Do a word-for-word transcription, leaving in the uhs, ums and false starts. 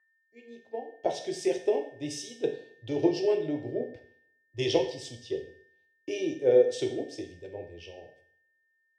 uniquement parce que certains décident de rejoindre le groupe des gens qui soutiennent. Et euh, ce groupe, c'est évidemment des gens